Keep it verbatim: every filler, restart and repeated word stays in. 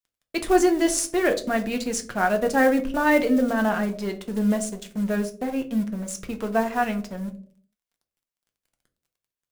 It was in this spirit, my beauteous Clara, that I replied in the manner I did to the message from those very infamous people, the Harrington.